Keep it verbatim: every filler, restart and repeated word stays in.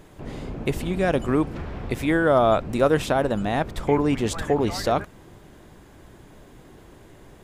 If you got a group, if you're uh, the other side of the map totally just totally suck,